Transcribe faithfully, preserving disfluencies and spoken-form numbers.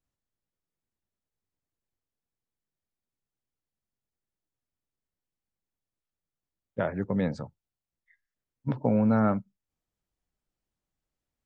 Ya, yo comienzo. Vamos con una